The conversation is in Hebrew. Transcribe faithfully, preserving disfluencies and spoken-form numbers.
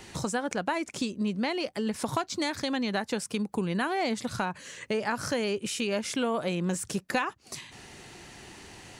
חוזרת לבית, כי נדמה לי, לפחות שני אחים אני יודעת שעוסקים בקולינריה, יש לך אח שיש לו מזקיקה,